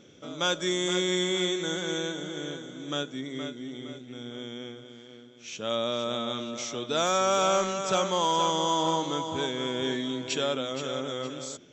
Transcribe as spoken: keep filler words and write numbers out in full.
مدینه مدینه شم شدم تمام پیکرم